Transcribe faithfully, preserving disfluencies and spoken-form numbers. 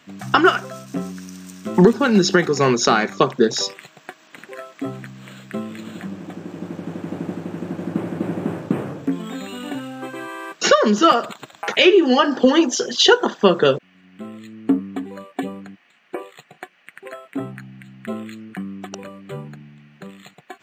I'm not... We're putting the sprinkles on the side. Fuck this. Thumbs up! eighty-one points? Shut the fuck up.